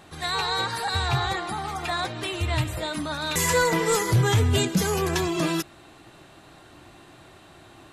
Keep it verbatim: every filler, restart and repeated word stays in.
Tahan, tapi rasa sungguh begitu.